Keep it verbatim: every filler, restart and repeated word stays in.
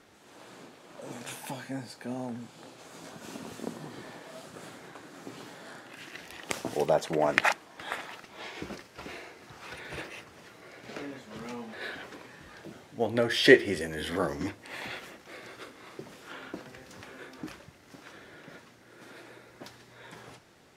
Fucking scum. Well, that's one. In his room. Well, no shit, he's in his room.